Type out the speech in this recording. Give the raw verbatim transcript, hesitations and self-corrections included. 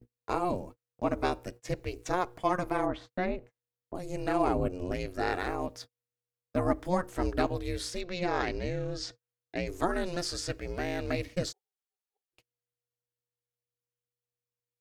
Oh, what about the tippy-top part of our state? Well, you know I wouldn't leave that out. The report from W C B I News, a Vernon, Mississippi man made history